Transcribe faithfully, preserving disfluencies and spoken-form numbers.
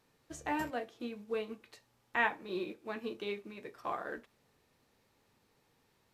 Just add like he winked at me when he gave me the card.